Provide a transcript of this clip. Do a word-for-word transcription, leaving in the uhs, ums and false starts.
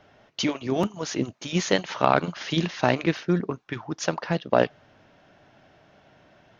Die Union muss in diesen Fragen viel Feingefühl und Behutsamkeit walten.